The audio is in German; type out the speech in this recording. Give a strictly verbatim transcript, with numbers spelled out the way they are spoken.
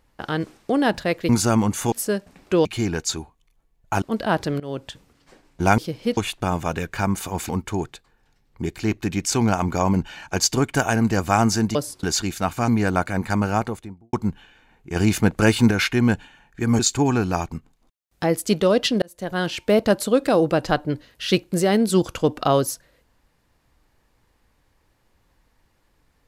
an unerträglichen langsam und Hitze, durch Kehle zu All und Atemnot. Lang furchtbar war der Kampf auf und Tod. Mir klebte die Zunge am Gaumen, als drückte einem der Wahnsinn die Ost. Es rief nach mir, lag ein Kamerad auf dem Boden. Er rief mit brechender Stimme, wir müssen Pistole laden. Als die Deutschen das Terrain später zurückerobert hatten, schickten sie einen Suchtrupp aus.